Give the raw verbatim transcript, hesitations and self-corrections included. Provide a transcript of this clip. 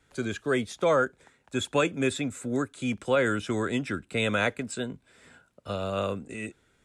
to this great start, despite missing four key players who were injured. Cam Atkinson, um, it,